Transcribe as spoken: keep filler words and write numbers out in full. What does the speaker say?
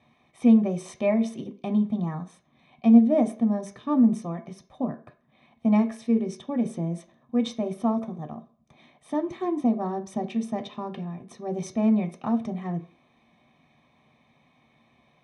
seeing they scarce eat anything else, and of this the most common sort is pork. The next food is tortoises, which they salt a little. Sometimes they rob such or such hog yards, where the Spaniards often have a